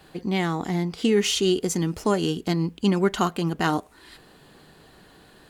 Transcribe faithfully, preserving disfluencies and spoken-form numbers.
right now, and he or she is an employee, and, you know, we're talking about